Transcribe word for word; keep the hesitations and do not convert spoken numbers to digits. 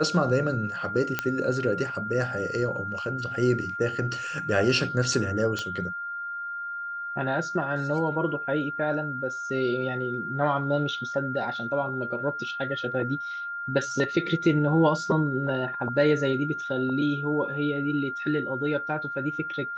باسمع دايمًا إن حباية الفيل الأزرق دي حباية حقيقية أو مخدر حقيقي بيتاخد بيعيّشك نفس الهلاوس وكده. انا اسمع ان هو برضه حقيقي فعلا، بس يعني نوعا ما مش مصدق عشان طبعا ما جربتش حاجه شبه دي. بس فكره ان هو اصلا حبايه زي دي بتخليه هو هي دي اللي تحل القضيه بتاعته، فدي فكره